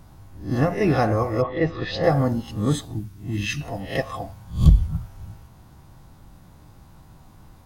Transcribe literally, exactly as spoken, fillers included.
Il intègre alors l'Orchestre Philharmonique de Moscou, où il joue pendant quatre ans.